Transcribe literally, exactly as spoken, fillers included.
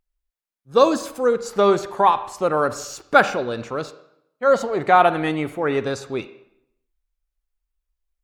those fruits, those crops that are of special interest, here's what we've got on the menu for you this week.